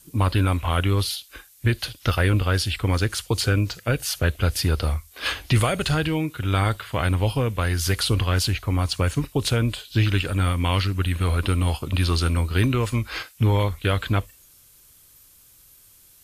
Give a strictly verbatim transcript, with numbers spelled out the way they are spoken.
Martin Lampadius mit dreiunddreißig Komma sechs Prozent als Zweitplatzierter. Die Wahlbeteiligung lag vor einer Woche bei sechsunddreißig Komma fünfundzwanzig Prozent. Sicherlich eine Marge, über die wir heute noch in dieser Sendung reden dürfen. Nur ja knapp